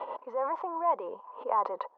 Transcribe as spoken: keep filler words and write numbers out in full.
"Is everything ready?" he added,